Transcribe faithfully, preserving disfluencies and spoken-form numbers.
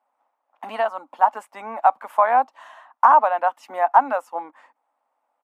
wieder so ein plattes Ding abgefeuert. Aber dann dachte ich mir andersrum,